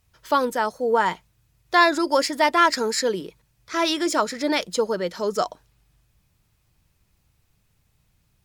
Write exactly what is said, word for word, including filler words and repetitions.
放在户外，但如果是在大城市里，它一个小时之内就会被偷走。